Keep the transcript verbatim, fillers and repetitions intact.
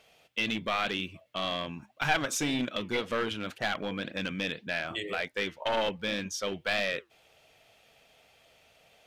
anybody. Um, I haven't seen a good version of Catwoman in a minute now. Yeah. Like they've all been so bad.